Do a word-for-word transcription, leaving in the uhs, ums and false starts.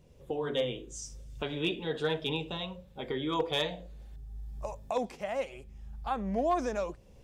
Four days. Have you eaten or drank anything? Like, are you okay? Oh, okay? I'm more than okay.